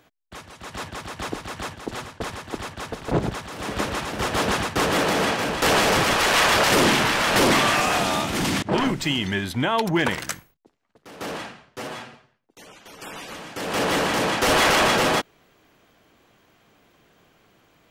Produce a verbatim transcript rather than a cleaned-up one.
Blue team is now winning.